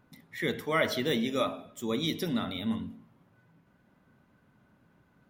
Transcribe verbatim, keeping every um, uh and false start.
是土耳其的一个左翼政党联盟。